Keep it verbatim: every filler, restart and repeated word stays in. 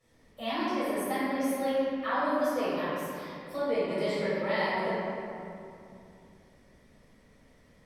and his assembly slate out of the State House, flipping the district red with a